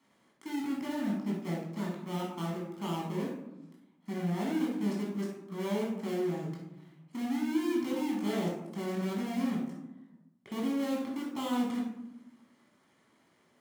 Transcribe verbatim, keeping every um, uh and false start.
They began to get that one out of trouble, and now because it was broad daylight, and he really didn't get for another month. Peter went goodbye to